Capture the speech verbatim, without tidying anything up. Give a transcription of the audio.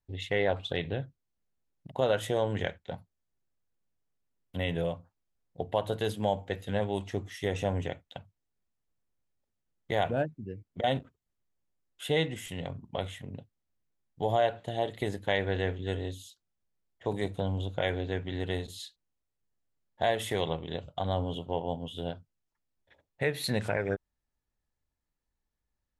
bir şey yapsaydı bu kadar şey olmayacaktı. Neydi o? O patates muhabbetine bu çöküşü yaşamayacaktı. Ya Belki de. ben şey düşünüyorum bak şimdi. Bu hayatta herkesi kaybedebiliriz. Çok yakınımızı kaybedebiliriz. Her şey olabilir. Anamızı, babamızı. Hepsini kaybedebiliriz.